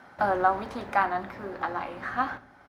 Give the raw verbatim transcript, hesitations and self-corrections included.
เออแล้ววิธีการนั้นคืออะไรคะ